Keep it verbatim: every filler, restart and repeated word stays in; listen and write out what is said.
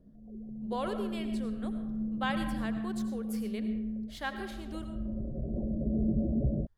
বড়দিনের জন্য বাড়ি ঝাড়পোছ করছিলেন শাখা সিঁদুর